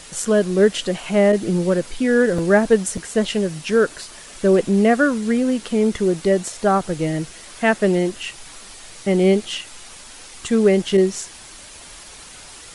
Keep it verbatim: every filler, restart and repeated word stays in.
The sled lurched ahead in what appeared a rapid succession of jerks, though it never really came to a dead stop again. Half an inch, an inch, two inches.